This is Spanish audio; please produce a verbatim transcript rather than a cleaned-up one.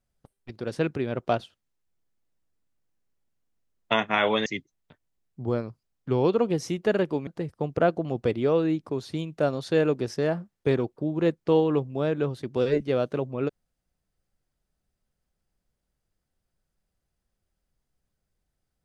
Pintura es el primer paso. Ajá, bueno, sí. Bueno, lo otro que sí te recomiendo es comprar como periódico, cinta, no sé lo que sea, pero cubre todos los muebles o si puedes llevarte los muebles.